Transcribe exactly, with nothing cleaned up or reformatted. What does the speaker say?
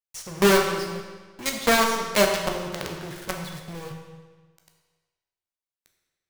It's the real reason. You're jealous of everybody that would be friends with me.